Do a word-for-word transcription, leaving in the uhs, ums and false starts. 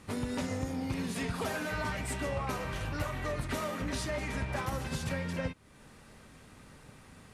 Music when the lights go out, love goes cold in the shades of doubt, the strange